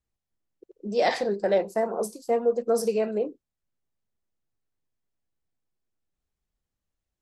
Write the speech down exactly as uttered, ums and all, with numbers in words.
دي اخر الكلام. فاهم قصدي؟ فاهم وجهة نظري جايه منين؟